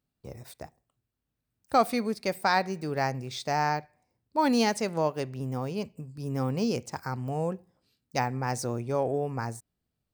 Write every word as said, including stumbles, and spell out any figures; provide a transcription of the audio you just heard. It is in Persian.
گرفتند. کافی بود که فردی دوراندیشتر با نیت واقع بینانه تأمل در مزایا و مز...